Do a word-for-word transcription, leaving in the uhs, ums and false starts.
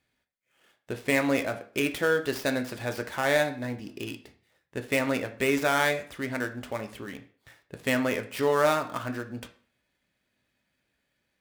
The family of Ater, descendants of Hezekiah, ninety-eight. The family of Bezai, three hundred twenty-three. The family of Jorah, one hundred twenty.